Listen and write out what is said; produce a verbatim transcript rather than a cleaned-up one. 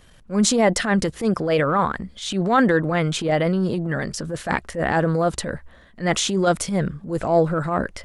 When she had time to think later on, she wondered when she had any ignorance of the fact that Adam loved her, and that she loved him with all her heart.